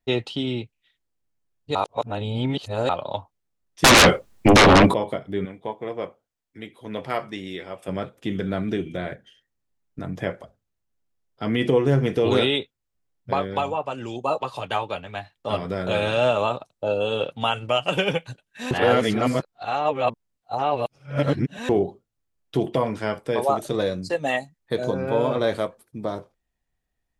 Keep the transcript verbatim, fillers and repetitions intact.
เทศที่ที่ก่อนหน้านี้ไม่ใช่เหรอที่แบบดื่มน้ำก๊อกอะดื่มน้ำก๊อกแล้วแบบมีคุณภาพดีครับสามารถกินเป็นน้ำดื่มได้น้ำแทบอะอ่ะมีตัวเลือกมีตัวเลือกโอ้ยเออบัสบัสว่าบัสรู้บัสบัสขอเดาก่อนได้ไหมตออ๋อนเออได้ได้ได้ว่าเออมันปะ เอออีกน้ำ อ้าวแบบอ้าวแบบถูกถูกต้องครับแต่เพราะว่าสวิตเซอร์แลนด์ใช่ไหมเหเออ ตุผลเพราะอะไรครับคุณบาส